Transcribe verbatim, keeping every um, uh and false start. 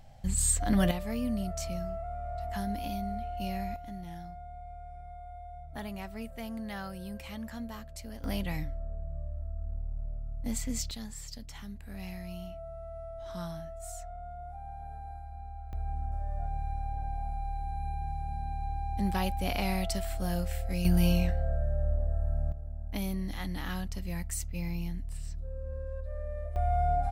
And whatever you need to, to come in here and now. Letting everything know you can come back to it later. This is just a temporary pause. Invite the air to flow freely in and out of your experience.